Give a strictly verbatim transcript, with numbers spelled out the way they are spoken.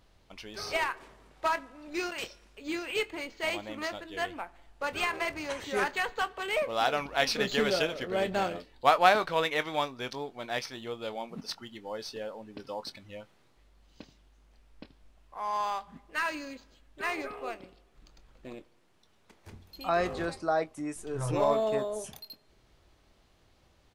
On trees. Yeah, but you you E P say well, you live in Yuri. Denmark. But yeah, maybe you should. I just don't believe. Well, I don't actually give a shit if you believe right now. Why, why are you calling everyone little when actually you're the one with the squeaky voice here? Only the dogs can hear. Oh, now you, now you're funny. Mm. I just like these uh, small no. kids.